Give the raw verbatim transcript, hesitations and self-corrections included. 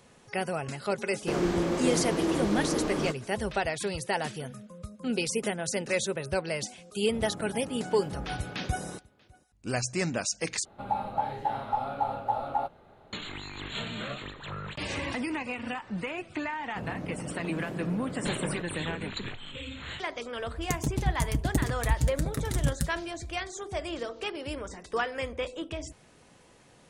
al mejor precio y el servicio más especializado para su instalación. Visítanos en doble u doble u doble u punto tiendas cordevi punto com. Las tiendas ex... Hay una guerra declarada que se está librando en muchas estaciones de radio. La tecnología ha sido la detonadora de muchos de los cambios que han sucedido, que vivimos actualmente y que...